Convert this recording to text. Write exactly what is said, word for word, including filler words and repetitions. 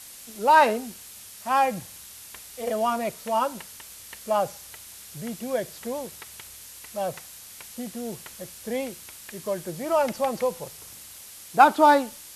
line had a one x one plus b two x two plus c two x three equal to zero and so on and so forth. That is why